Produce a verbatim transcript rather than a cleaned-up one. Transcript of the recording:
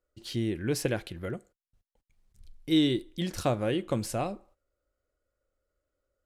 qui est le salaire qu'ils veulent. Et ils travaillent comme ça